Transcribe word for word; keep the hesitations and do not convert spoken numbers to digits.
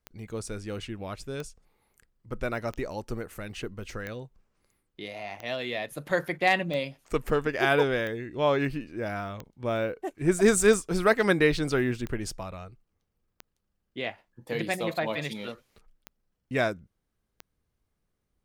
Nico says, yo, should watch this. But then I got the ultimate friendship betrayal. Yeah, hell yeah. It's the perfect anime. It's the perfect anime. Well, you, yeah. But his, his, his, his recommendations are usually pretty spot on. Yeah. Depending if I finish the... Yeah.